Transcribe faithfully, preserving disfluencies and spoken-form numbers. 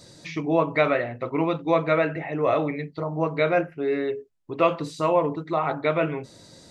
تخش جوه الجبل. يعني تجربه جوه الجبل دي حلوه قوي، ان انت تروح جوه الجبل في وتقعد تتصور وتطلع على الجبل من